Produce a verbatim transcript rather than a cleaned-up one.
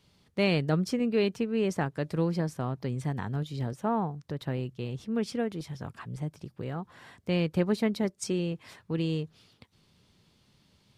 네, 넘치는 교회 티비에서 아까 들어오셔서 또 인사 나눠주셔서 또 저에게 힘을 실어주셔서 감사드리고요. 네, 데보션 처치 우리